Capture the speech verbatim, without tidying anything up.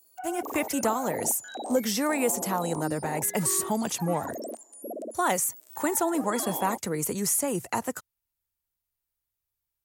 at fifty dollars. Luxurious Italian leather bags, and so much more. Plus, Quince only works with factories that use safe, ethical...